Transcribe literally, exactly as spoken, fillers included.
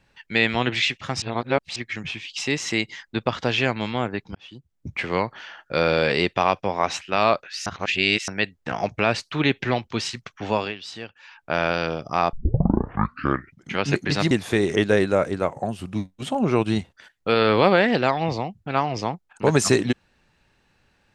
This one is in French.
Mais mon objectif principal, là, celui que je me suis fixé, c'est de partager un moment avec ma fille, tu vois. Euh, et par rapport à cela, j'ai essayé de mettre en place tous les plans possibles pour pouvoir réussir euh, à... Tu vois, c'est Mais, le mais plus dis, elle fait, elle a, elle a, elle a onze ou douze ans aujourd'hui. Euh, ouais, ouais, elle a onze ans. Elle a onze ans. Ouais, mais Maintenant. c'est